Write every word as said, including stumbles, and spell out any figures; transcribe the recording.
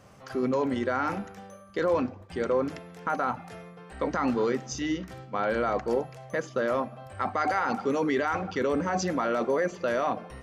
그놈이랑 결혼, 결혼하다. 통탕 뭐였지? 말라고 했어요. 아빠가 그놈이랑 결혼하지 말라고 했어요.